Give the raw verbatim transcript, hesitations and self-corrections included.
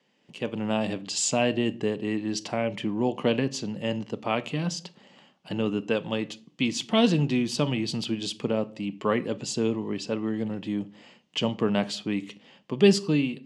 Kevin and I have decided that it is time to roll credits and end the podcast. I know that that might be surprising to some of you since we just put out the Bright episode where we said we were going to do Jumper next week. But basically,